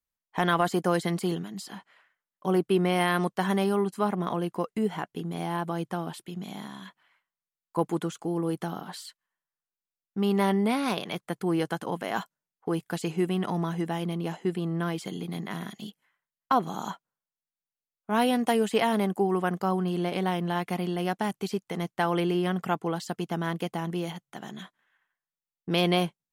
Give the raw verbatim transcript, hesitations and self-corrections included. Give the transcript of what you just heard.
Hän avasi toisen silmänsä. Oli pimeää, mutta hän ei ollut varma, oliko yhä pimeää vai taas pimeää. Koputus kuului taas. Minä näen, että tuijotat ovea, huikkasi hyvin omahyväinen ja hyvin naisellinen ääni. Avaa. Ryan tajusi äänen kuuluvan kauniille eläinlääkärille ja päätti sitten, että oli liian krapulassa pitämään ketään viehättävänä. Mene,